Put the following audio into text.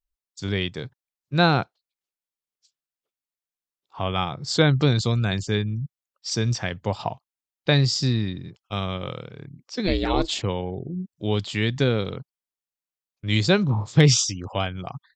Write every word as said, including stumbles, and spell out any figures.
之类的。那好啦，虽然不能说男生身材不好，但是呃，这个要求我觉得女生不会喜欢啦。